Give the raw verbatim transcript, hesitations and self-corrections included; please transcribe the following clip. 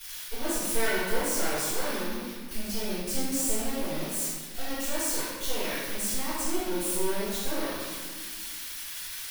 It was a fairly good-sized room, containing two single beds, and a dresser, chair, and snacks neatly for each door.